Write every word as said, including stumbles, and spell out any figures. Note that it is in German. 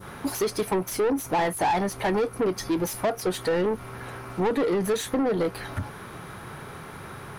sich die Funktionsweise eines Planetengetriebes vorzustellen, wurde Ilse schwindelig.